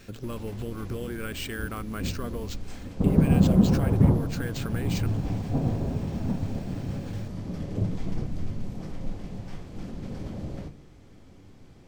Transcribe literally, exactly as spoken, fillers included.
The level of vulnerability that I shared on my struggles, even as I was trying to be more transformational.